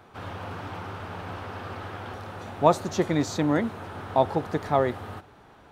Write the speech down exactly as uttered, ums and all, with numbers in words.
Whilst the chicken is simmering, I'll cook the curry.